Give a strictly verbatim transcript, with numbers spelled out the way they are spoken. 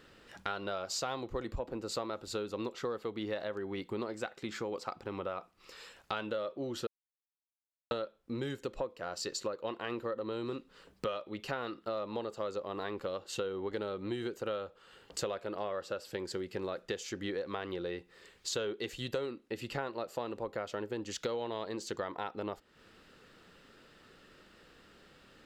And uh, Sam will probably pop into some episodes. I'm not sure if he'll be here every week. We're not exactly sure what's happening with that. And uh, also, uh, move the podcast. It's like on Anchor at the moment, but we can't uh, monetize it on Anchor. So we're gonna move it to the to like an R S S thing, so we can like distribute it manually. So if you don't, if you can't like find the podcast or anything, just go on our Instagram at the Nothing